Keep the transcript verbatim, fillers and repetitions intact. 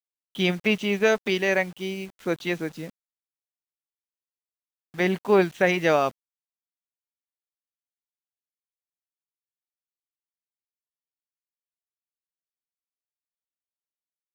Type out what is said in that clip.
कीमती चीज है पीले रंग की। सोचिए सोचिए। बिल्कुल सही जवाब।